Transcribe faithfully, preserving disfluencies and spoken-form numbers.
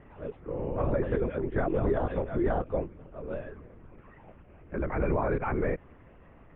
Let's go. الله يسلمك ان شاء الله ويعصم وياكم. الله يسلمك. سلم على الوالد عمي.